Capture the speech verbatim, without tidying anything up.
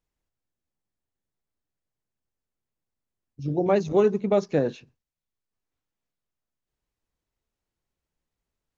Jogou mais vôlei do que basquete.